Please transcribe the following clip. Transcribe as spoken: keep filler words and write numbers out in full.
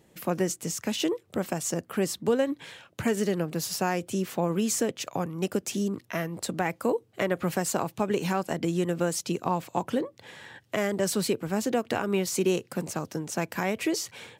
For this discussion, Professor Chris Bullen, President of the Society for Research on Nicotine and Tobacco, and a Professor of Public Health at the University of Auckland, and Associate Professor Doctor Amir Sidek, Consultant Psychiatrist